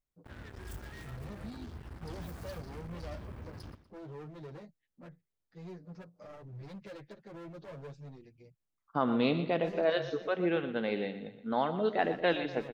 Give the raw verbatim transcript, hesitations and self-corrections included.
वो भी हो सकता है रोल में जा- मतलब कोई रोल में ले ले, बट कहीं मतलब मेन कैरेक्टर के रोल में तो ऑब्वियसली नहीं लेंगे। हाँ, main character as super hero तो नहीं लेंगे, नॉर्मल कैरेक्टर ले सकते